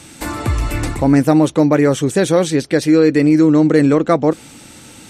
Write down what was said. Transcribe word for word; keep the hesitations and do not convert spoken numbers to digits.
Comenzamos con varios sucesos y es que ha sido detenido un hombre en Lorca por